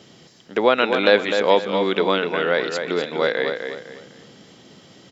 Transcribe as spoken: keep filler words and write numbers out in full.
The one on the left is all blue, the one on the right is blue and white, right?